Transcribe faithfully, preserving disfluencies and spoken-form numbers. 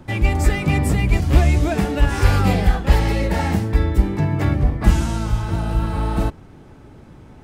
Sing it, sing it, sing it, baby, now. Sing it, baby.